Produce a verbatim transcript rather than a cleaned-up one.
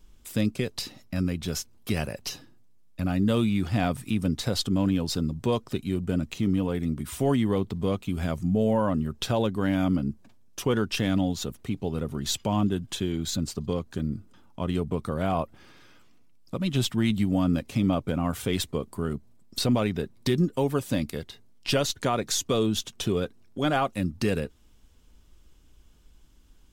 think it and they just get it. And I know you have even testimonials in the book that you had been accumulating before you wrote the book. You have more on your Telegram and Twitter channels of people that have responded to since the book and audiobook are out. Let me just read you one that came up in our Facebook group. Somebody that didn't overthink it, just got exposed to it, went out and did it.